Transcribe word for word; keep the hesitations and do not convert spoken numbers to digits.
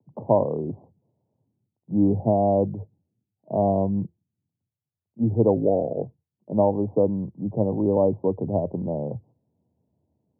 cars. You had, um, you hit a wall, and all of a sudden you kind of realize what could happen there.